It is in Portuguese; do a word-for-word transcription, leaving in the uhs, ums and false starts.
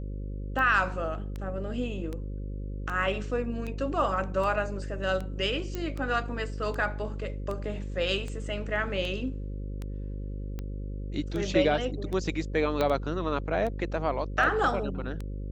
Tava, tava no Rio. Aí foi muito bom. Adoro as músicas dela desde quando ela começou com a Poker, Poker Face, sempre amei. E tu Foi chegasse, e tu conseguisse pegar um lugar bacana lá na praia, porque tava lotado. Ah, não. Caramba, né?